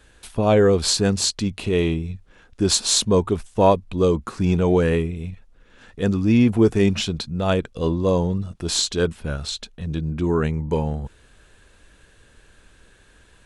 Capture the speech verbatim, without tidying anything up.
Fire of sense decay, this smoke of thought blow clean away, and leave with ancient night alone the steadfast and enduring bone.